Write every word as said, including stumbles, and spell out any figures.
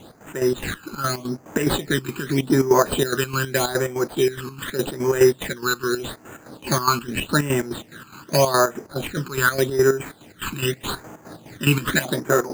space, um, basically because we do our share of inland diving, which is searching lakes and rivers, ponds and streams, are, are simply alligators, snakes, and even snapping turtles.